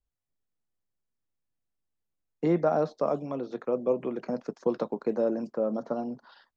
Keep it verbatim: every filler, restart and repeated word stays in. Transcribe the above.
ايه بقى يا اسطى اجمل الذكريات برضو اللي كانت في طفولتك وكده، اللي انت مثلا